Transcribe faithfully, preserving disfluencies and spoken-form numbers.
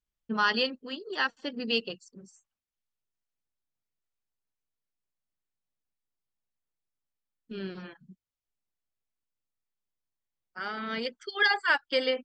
Himalayan queen या फिर विवेक express? हम्म। हाँ, ये थोड़ा सा आपके लिए